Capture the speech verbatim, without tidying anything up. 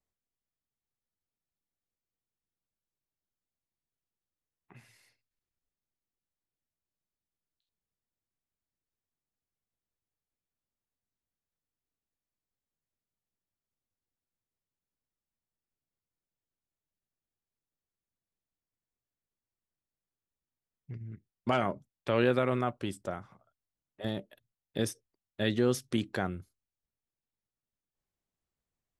Mm, Bueno, te voy a dar una pista. Eh, es, ellos pican.